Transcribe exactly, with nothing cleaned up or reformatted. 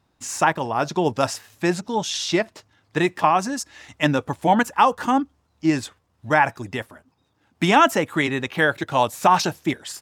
psychological, thus physical shift that it causes, and the performance outcome is radically different. Beyonce created a character called Sasha Fierce,